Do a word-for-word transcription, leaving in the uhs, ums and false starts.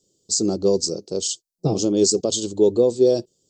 synagodze też. Tak. Możemy je zobaczyć w Głogowie.